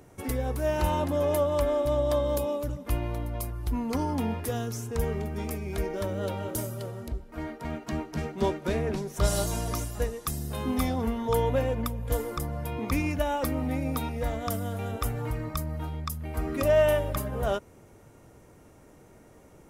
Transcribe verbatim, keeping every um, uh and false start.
De amor nunca se olvida. No pensaste ni un momento, vida mía, que la